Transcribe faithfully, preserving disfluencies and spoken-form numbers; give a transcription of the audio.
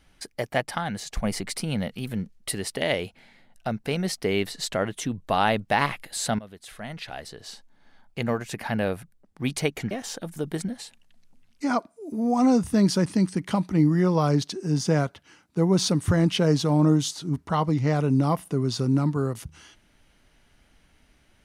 At that time, this is twenty sixteen, and even to this day, um, Famous Dave's started to buy back some of its franchises in order to kind of retake control of the business? Yeah, one of the things I think the company realized is that there was some franchise owners who probably had enough. There was a number of